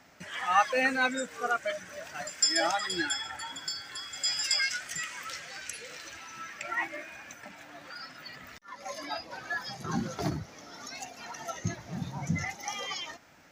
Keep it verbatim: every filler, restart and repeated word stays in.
आते हैं ना अभी उस तरफ है, यहाँ नहीं आए।